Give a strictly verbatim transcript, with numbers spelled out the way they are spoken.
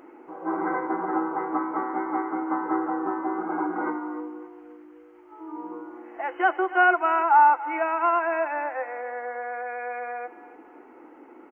Ella su calva hacia él,